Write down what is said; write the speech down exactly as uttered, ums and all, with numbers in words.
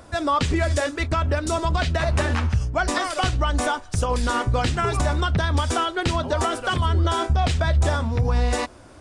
Them not fear them because them no more got dead then. Well, Esperanza, so now God nurse them. Not time at all, we know the rest of man not go bet them way.